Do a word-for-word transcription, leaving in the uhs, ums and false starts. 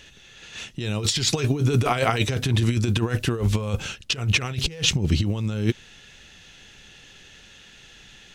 You know, it's just like with the, I, I got to interview the director of uh, John, Johnny Cash movie. He won the